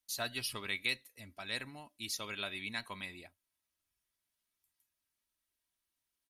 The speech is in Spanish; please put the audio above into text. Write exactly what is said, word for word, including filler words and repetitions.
Ensayo sobre Goethe en Palermo y sobre la Divina Comedia.